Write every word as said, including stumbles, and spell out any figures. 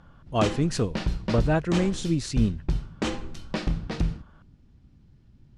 I think so, but that remains to be seen.